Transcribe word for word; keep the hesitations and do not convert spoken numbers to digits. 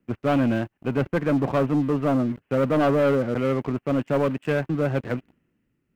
Kurdistaniye li destekten dixwazim bizanin Serdan Ava Kurdistanê çawa diçe ve hep